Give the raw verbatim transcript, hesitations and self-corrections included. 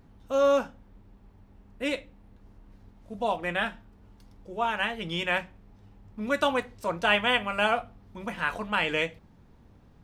เออนี่กูบอกเลยนะกูว่านะอย่างนี้นะมึงไม่ต้องไปสนใจแม่งมันแล้วมึงไปหาคนใหม่เลย